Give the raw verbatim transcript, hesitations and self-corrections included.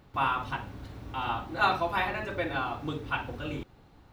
ปลาผัดอ่าขออภัยน่าจะเป็นหมึกผัดผงกะหรี่